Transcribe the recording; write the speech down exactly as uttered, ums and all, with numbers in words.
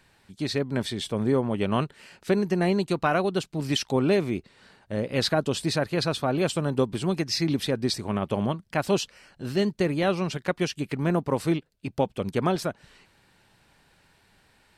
έμπνευσης των δύο ομογενών φαίνεται να είναι και ο παράγοντας που δυσκολεύει ε, εσχάτως στις αρχές ασφαλείας τον εντοπισμό και τη σύλληψη αντίστοιχων ατόμων, καθώς δεν ταιριάζουν σε κάποιο συγκεκριμένο προφίλ υπόπτων. Και μάλιστα